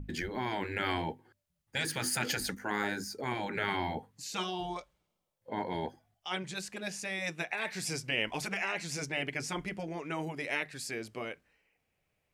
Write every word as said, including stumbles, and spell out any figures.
Did you? Oh, no. This was such a surprise. Oh, no. So... Uh-oh. I'm just going to say the actress's name. I'll say the actress's name because some people won't know who the actress is, but